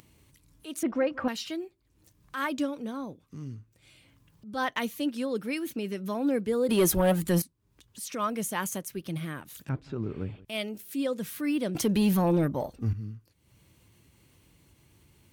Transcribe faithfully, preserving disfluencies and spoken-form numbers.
It's a great question. I don't know. Mm. But I think you'll agree with me that vulnerability is one of the strongest assets we can have. Absolutely. And feel the freedom to be vulnerable. Mm-hmm.